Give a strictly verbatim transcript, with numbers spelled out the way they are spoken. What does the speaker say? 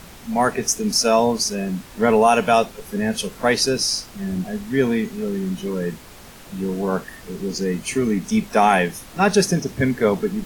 markets themselves and read a lot about the financial crisis, and I really, really enjoyed your work. It was a truly deep dive, not just into PIMCO, but you